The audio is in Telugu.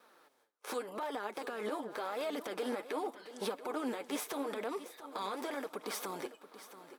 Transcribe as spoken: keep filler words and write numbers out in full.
ఫుట్బాల్ ఆటగాళ్లు గాయాలు తగిలినట్టు ఎప్పుడూ నటిస్తూ ఉండడం ఆందోళన పుట్టిస్తోంది.